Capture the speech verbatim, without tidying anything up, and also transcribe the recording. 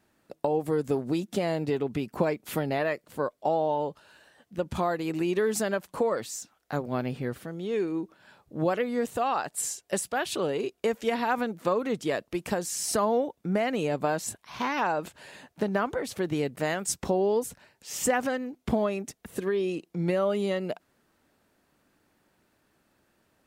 Over the weekend, it'll be quite frenetic for all the party leaders. And of course, I want to hear from you. What are your thoughts, especially if you haven't voted yet, because so many of us have. The numbers for the advance polls, seven point three million